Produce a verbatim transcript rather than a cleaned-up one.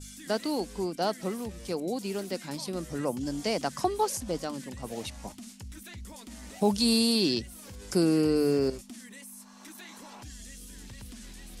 나도 그 나 별로 그렇게 옷 이런 데 관심은 별로 없는데 나 컨버스 매장은 좀 가보고 싶어. 거기 그